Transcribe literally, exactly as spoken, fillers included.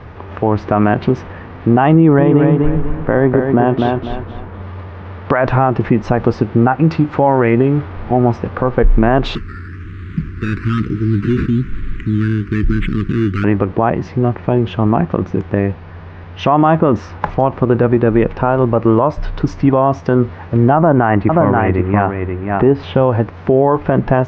four star matches. ninety rating, very good match. Bret Hart defeats Cyclosuit, ninety-four rating, almost a perfect match. Bret Hart is a magician, can win a great match out of everybody. But why is he not fighting Shawn Michaels if they... Shawn Michaels fought for the W W F title but lost to Steve Austin, another ninety-four rating. Yeah. rating. Yeah. This show had four fantastic